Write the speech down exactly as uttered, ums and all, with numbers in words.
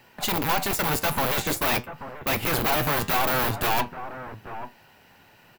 Watching, watching some of the stuff where it's just like, like his wife or his daughter or his dog